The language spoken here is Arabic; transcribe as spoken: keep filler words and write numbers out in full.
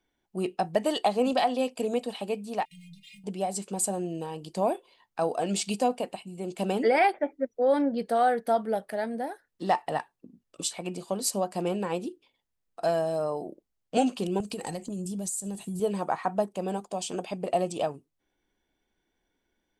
ويبقى بدل الأغاني بقى اللي هي الكلمات والحاجات دي، لأ أنا أجيب حد بيعزف مثلا جيتار، أو مش جيتار ك- تحديدا كمان. لا، ساكسفون، جيتار، طبلة، الكلام ده. لا لا، مش الحاجات دي خالص، هو كمان عادي. آه ممكن ممكن آلات من دي، بس أنا تحديدا هبقى حابة كمان أكتر عشان أنا بحب الآلة دي قوي.